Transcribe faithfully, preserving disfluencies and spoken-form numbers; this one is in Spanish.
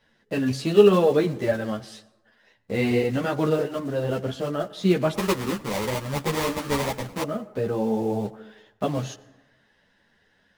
En el siglo veinte, además. Eh, no me acuerdo del nombre de la persona. Sí, es bastante curioso, la verdad. No me acuerdo del nombre de la persona, pero vamos,